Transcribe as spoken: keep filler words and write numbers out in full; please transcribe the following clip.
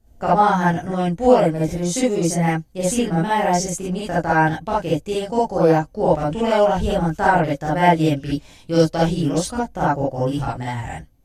maahan noin puolen metrin syvyisenä ja silmämääräisesti mitataan pakettien koko ja kuopan tulee olla hieman tarvetta väljempi, jotta hiillos kattaa koko lihamäärän.